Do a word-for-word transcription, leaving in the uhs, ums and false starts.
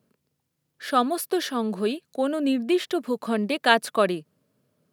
সমস্ত সংঘই কোনও নির্দিষ্ট ভূখণ্ডে কাজ করে।